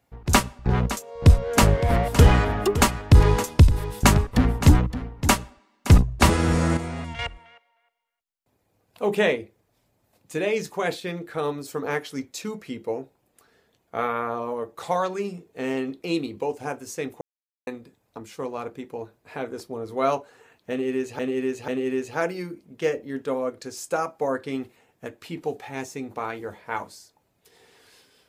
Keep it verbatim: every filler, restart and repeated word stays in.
Okay, today's question comes from actually two people. Uh, Carly and Amy both have the same question, and I'm sure a lot of people have this one as well. And it is, and it is, and it is, how do you get your dog to stop barking at people passing by your house?